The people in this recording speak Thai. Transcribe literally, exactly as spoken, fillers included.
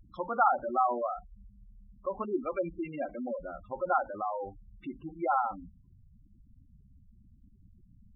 เขาก็ด่าแต่เราอ่ะก็คนอื่นก็เป็นซีเนียร์กันหมดอ่ะเขาก็ด่าแต่เราผิดทุกอย่าง